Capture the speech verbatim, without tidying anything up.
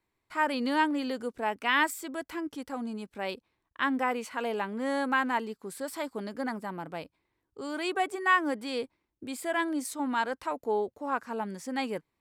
थारैनो आंनि लोगोफ्रा गासिबो थांखि थावनिनिफ्राय आं गारि सालायलांनो मानालीखौसो सायख'नो गोनां जामारबाय। ओरैबादि नाङो दि बिसोर आंनि सम आरो थावखौ खहा खालामनोसो नागिर!